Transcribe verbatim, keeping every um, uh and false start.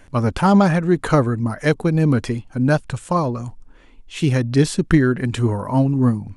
By the time I had recovered my equanimity enough to follow, she had disappeared into her own room.